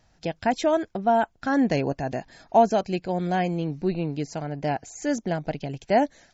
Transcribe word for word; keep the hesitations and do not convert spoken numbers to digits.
qachon va qanday o'tadi? Ozodlik onlaynning bugungi sonida siz bilan birgalikda